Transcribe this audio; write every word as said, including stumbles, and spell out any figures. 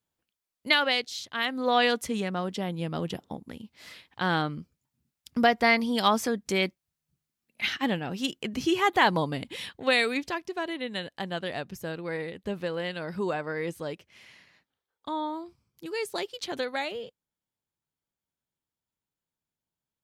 no, bitch, I'm loyal to Yemoja and Yemoja only. Um, but then he also did, I don't know, he he had that moment where we've talked about it in a, another episode where the villain or whoever is like, oh, you guys like each other, right?